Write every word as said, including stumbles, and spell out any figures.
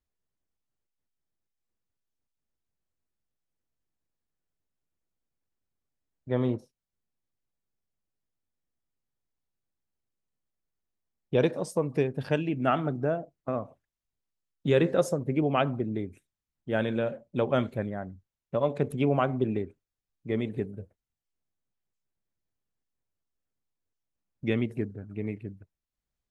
جميل. يا ريت اصلا ت- تخلي ابن عمك ده اه يا ريت اصلا تجيبه معاك بالليل، يعني لا لو امكن يعني، لو امكن تجيبه معاك بالليل. جميل جدا. جميل جدا. جميل جدا.